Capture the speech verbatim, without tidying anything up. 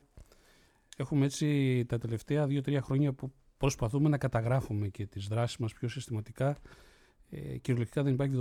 Έχουμε έτσι τα τελευταία δύο τρία χρόνια που προσπαθούμε να καταγράφουμε και τις δράσεις μας πιο συστηματικά. Ε, κυριολεκτικά δεν υπάρχει